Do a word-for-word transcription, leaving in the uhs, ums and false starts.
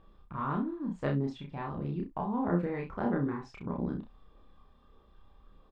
Ah, said Mister Galloway, you are very clever, Master Roland.